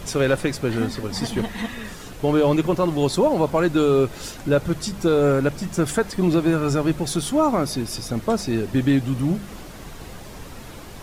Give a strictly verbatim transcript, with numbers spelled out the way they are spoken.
C'est vrai, elle a fait exprès, c'est vrai, c'est sûr. Bon, mais on est content de vous recevoir. On va parler de la petite, euh, la petite fête que nous avez réservée pour ce soir. C'est, c'est sympa, c'est bébé et doudou.